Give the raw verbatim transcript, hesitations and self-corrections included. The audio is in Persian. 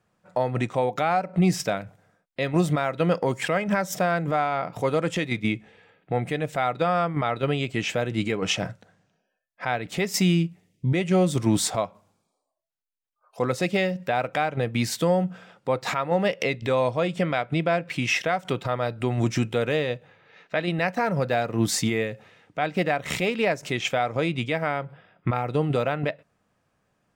آمریکا و غرب نیستن. امروز مردم اوکراین هستن و خدا رو چه دیدی؟ ممکنه فردا هم مردم یک کشور دیگه باشن. هر کسی بجز روس‌ها. خلاصه که در قرن بیستم با تمام ادعاهایی که مبنی بر پیشرفت و تمدن وجود داره، ولی نه تنها در روسیه بلکه در خیلی از کشورهای دیگه هم مردم دارن به